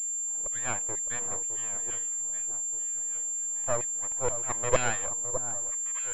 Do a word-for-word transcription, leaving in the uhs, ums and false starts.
เราอยากตื่นเต้นกับพี่เราอยากตื่นเต้นกับพี่เราอยากทำหัวโทษทำไม่ได้อะ